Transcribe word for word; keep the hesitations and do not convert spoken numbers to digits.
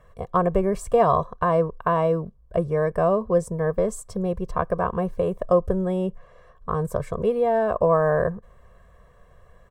on a bigger scale. I, I, a year ago was nervous to maybe talk about my faith openly on social media or